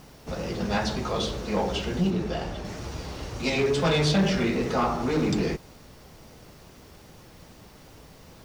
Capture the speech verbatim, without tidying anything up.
played, and that's because the orchestra needed that. Beginning of the twentieth century, it got really big.